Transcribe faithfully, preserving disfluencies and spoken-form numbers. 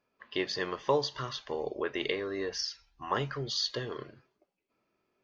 gives him a false passport with the alias Michael Stone.